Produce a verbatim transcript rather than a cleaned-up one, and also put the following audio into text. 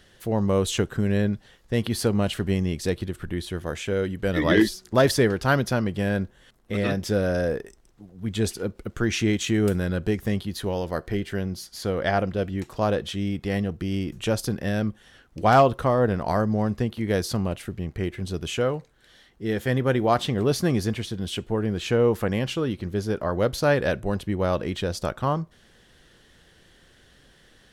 foremost, Shokunin, thank you so much for being the executive producer of our show. You've been a life, lifesaver time and time again. And uh, we just a- appreciate you. And then a big thank you to all of our patrons. So Adam W., Claudette G., Daniel B., Justin M., Wildcard, and Armorn. Thank you guys so much for being patrons of the show. If anybody watching or listening is interested in supporting the show financially, you can visit our website at born to be wild h s dot com.